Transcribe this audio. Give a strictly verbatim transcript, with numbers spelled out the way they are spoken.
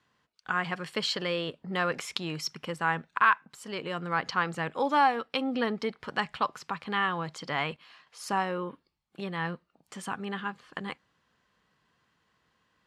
I have officially no excuse because I'm absolutely on the right time zone. Although England did put their clocks back an hour today. So, you know, does that mean I have an...